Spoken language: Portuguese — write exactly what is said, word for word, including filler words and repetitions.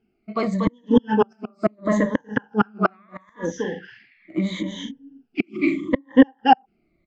depois vem um negócio que você está com um abraço.